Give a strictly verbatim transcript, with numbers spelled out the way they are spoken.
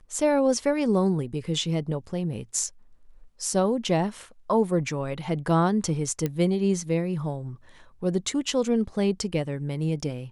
Sarah was very lonely because she had no playmates. So Jeff, overjoyed, had gone to his divinity's very home, where the two children played together many a day.